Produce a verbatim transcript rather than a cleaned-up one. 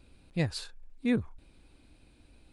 Yes, you.